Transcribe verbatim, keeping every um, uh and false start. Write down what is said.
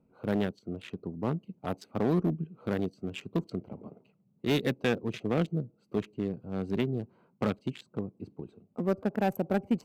хранятся на счету в банке, а цифровой рубль хранится на счету в Центробанке. И это очень важно с точки зрения практического использования. Вот как раз о практическом